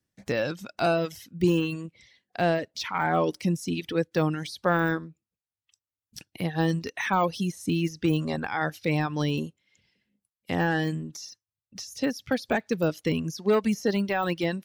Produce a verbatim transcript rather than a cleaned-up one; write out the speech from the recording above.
of being a child conceived with donor sperm and how he sees being in our family and just his perspective of things. We'll be sitting down again